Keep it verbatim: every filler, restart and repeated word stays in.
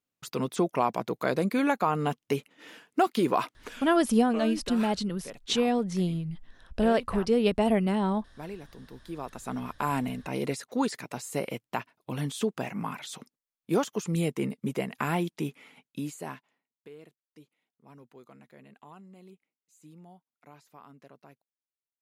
suklaapatukka, joten kyllä kannatti. No kiva. When I was young, I used to imagine it was Geraldine, but I like Cordelia better now. Välillä tuntuu kivalta sanoa ääneen tai edes kuiskata se, että olen supermarsu. Joskus mietin, miten äiti, isä, Pertti, vanupuikon näköinen Anneli, Simo, Rasva Antero tai